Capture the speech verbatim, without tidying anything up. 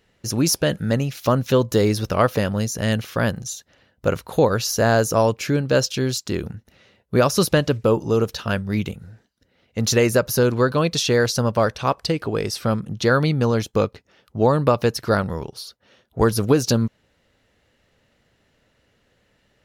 We spent many fun-filled days with our families and friends. But of course, as all true investors do, we also spent a boatload of time reading. In today's episode, we're going to share some of our top takeaways from Jeremy Miller's book, Warren Buffett's Ground Rules. Words of wisdom.